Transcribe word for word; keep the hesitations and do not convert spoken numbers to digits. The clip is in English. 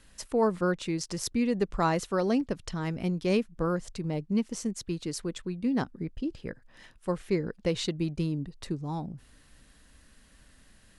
four virtues disputed the prize for a length of time and gave birth to magnificent speeches which we do not repeat here, for fear they should be deemed too long.